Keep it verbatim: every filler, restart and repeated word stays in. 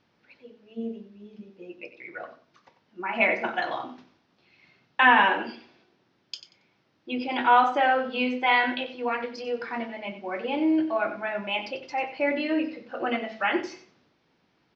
really, really, really big victory rope. My hair is not that long. Um, you can also use them if you want to do kind of an Edwardian or romantic type hairdo. You could put one in the front